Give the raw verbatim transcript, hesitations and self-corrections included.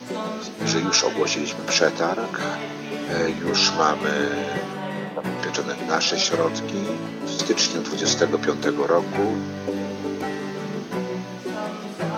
że już ogłosiliśmy przetarg, już mamy zabezpieczone nasze środki. W styczniu dwudziestego piątego roku